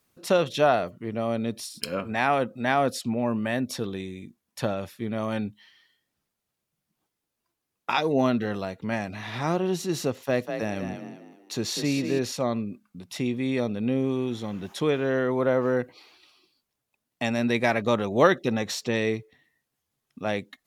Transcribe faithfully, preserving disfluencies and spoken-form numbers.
tough job, you know, and it's Yeah. now it now it's more mentally tough, you know, and I wonder like, man, how does this affect them to see this on the T V, on the news, on the Twitter or whatever, and then they got to go to work the next day like